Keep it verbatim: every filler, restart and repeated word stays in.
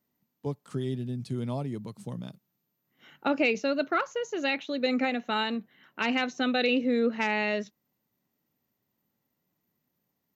book created into an audiobook format? Okay, so the process has actually been kind of fun. I have somebody who has